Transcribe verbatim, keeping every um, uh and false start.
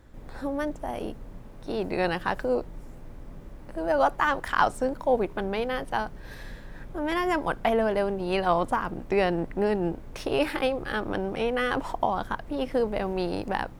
เขามั่นใจกี่เดือนนะคะคือคือเบลก็ตามข่าวซึ่งโควิดมันไม่น่าจะมันไม่น่าจะหมดไปเร็วๆนี้แล้วสามเดือนเงินที่ให้มามันไม่น่าพอค่ะพี่คือเบลมีแบบ